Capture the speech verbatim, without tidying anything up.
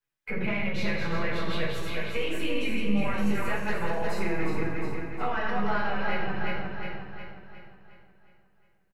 companionship and relationships, they seem to be more susceptible to, oh, I'm in love, and